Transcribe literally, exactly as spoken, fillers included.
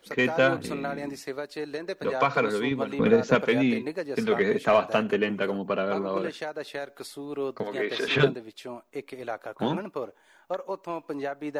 Queta, los pájaros lo vimos, esa peli siento que está bastante lenta como para verla ahora. Como que yo, yo... ¿Cómo?